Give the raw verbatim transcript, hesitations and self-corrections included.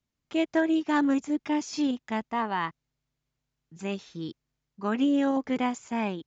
受け取りが難しい方は、ぜひご利用ください。